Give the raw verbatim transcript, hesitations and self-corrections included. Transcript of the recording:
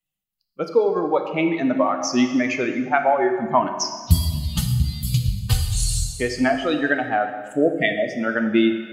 Let's go over what came in the box so you can make sure that you have all your components. Okay, so naturally you're going to have four panels, and they're going to be